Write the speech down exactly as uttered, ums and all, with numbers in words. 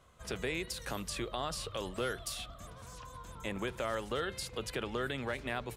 Activate, come to us, alert. And with our alerts, let's get alerting right now before